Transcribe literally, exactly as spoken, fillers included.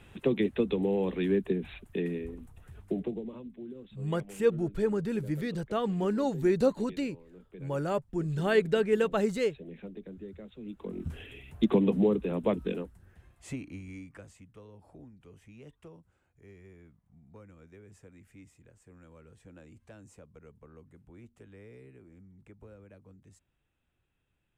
तो que esto tomó ribetes eh, un poco más ampulosos. मत्स्य बुफेमधील विविधता मनोवेधक होती. मला पुन्हा एकदा गेलं पाहिजे. Semejante cantidad de casos y con y con dos muertes aparte, ¿no? Sí, y casi todos juntos. Y esto, eh, bueno, debe ser difícil hacer una evaluación a distancia, pero por lo que pudiste leer, ¿qué puede haber acontecido?